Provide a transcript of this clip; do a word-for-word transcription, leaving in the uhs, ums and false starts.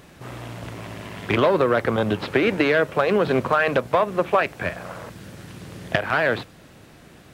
Below the recommended speed, the airplane was inclined above the flight path. At higher speed,